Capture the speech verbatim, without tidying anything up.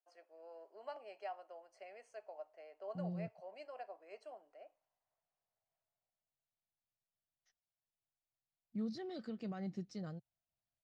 가지고 음악 얘기하면 너무 재밌을 것 같아. 너는 음. 왜 거미 노래가 왜 좋은데? 요즘에 그렇게 많이 듣진 않,